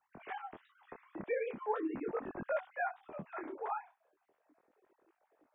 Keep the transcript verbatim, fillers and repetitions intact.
It's very important that you look at the dust caps, and I'll tell you why.